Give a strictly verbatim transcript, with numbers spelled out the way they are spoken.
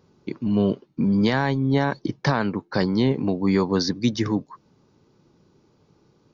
mu myanya itandukanye mu buyobozi bw'igihugu